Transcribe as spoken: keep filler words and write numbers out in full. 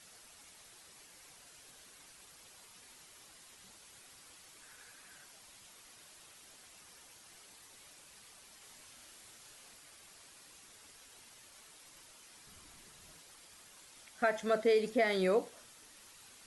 Kaçma tehliken yok.